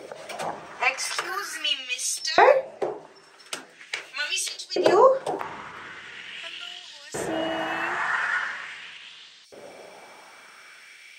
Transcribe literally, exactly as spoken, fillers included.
Excuse me, mister. Mommy sit with you. Hello, Hoshi.